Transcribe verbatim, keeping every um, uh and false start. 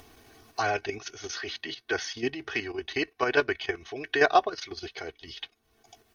Allerdings ist es richtig, dass hier die Priorität bei der Bekämpfung der Arbeitslosigkeit liegt.